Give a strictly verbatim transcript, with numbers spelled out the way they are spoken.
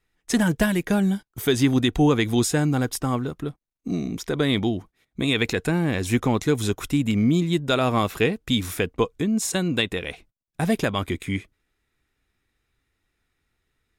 Tu sais, dans le temps à l'école, là, vous faisiez vos dépôts avec vos scènes dans la petite enveloppe. Là. Hum, c'était bien beau. Mais avec le temps, ce vieux compte-là vous a coûté des milliers de dollars en frais, puis vous ne faites pas une scène d'intérêt. Avec la banque Q,